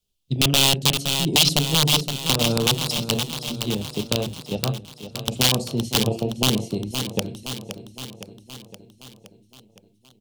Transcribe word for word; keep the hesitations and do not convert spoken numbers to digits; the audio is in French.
Et même la Tati, eux, ils sont bons, ils sont pas, euh, ouais, c'est Tati, euh, c'est pas, et cetera. Franchement, c'est, c'est vraiment bien et c'est super.